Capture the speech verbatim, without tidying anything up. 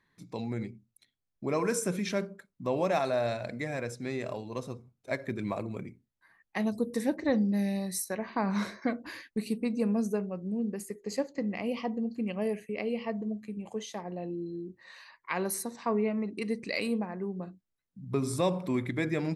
تطمني. ولو لسه في شك دوري على جهة رسمية أو دراسة تأكد المعلومة دي. أنا كنت فاكرة إن الصراحة ويكيبيديا مصدر مضمون، بس اكتشفت إن أي حد ممكن يغير فيه، أي حد ممكن يخش على ال... على الصفحة ويعمل إيديت لأي معلومة. بالظبط، ويكيبيديا